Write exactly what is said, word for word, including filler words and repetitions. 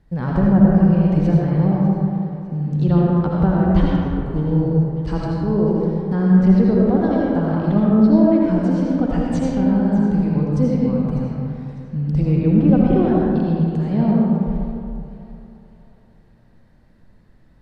아등바등하게 되잖아요. 음, 이런 압박을 탁 다두고 난 제주도를 떠나겠다 이런 소원을 가지시는 것 자체가 되게 멋지신 것 같아요. 음, 되게 용기가 필요한 일이니까요.